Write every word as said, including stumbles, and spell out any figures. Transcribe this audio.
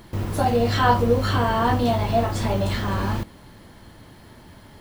สวัสดีค่ะคุณลูกค้ามีอะไรให้รับใช้ไหมคะ